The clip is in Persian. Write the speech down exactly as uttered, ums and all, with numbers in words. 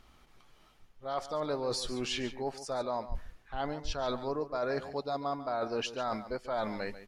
رفتم لباس فروشی، گفت سلام، همین شلوار رو برای خودمم برداشتم، بفرمایید.